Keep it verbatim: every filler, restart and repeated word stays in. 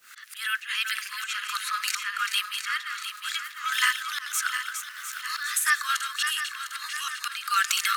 मेरो ड्राइभिङ कौशलको समीक्षा गर्ने मेजर लाग्छ। आशा गर्नु कि म पनि गर्दिन।